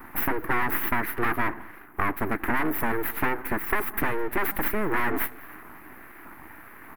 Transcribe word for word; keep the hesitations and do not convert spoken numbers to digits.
from class first letter uh, to the conference chapter fifteen, just a few words